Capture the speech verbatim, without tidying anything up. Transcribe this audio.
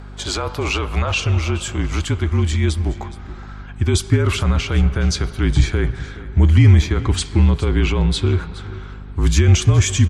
za to, że w naszym życiu i w życiu tych ludzi jest Bóg. I to jest pierwsza nasza intencja, w której dzisiaj modlimy się jako wspólnota wierzących, wdzięczności